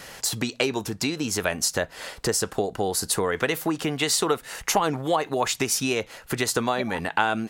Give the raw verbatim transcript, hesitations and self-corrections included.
to be able to do these events to to support Paul Sartori. But if we can just sort of try and whitewash this year for just a moment, um,